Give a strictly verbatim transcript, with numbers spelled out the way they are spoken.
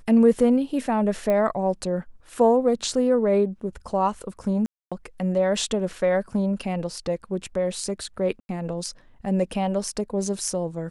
And within he found a fair altar, full richly arrayed with cloth of clean silk, and there stood a fair clean candlestick, which bare six great candles, and the candlestick was of silver.